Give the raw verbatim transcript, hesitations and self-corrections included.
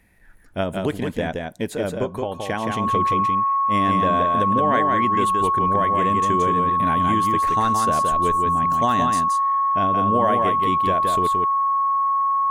of uh, looking, looking at that. It's, it's a, a book called Challenging Coaching. Coaching. And, and uh, the, more the more I read this book and the more I get into it, and, and, and I use the concepts with my clients, uh, the more I get geeked up. So it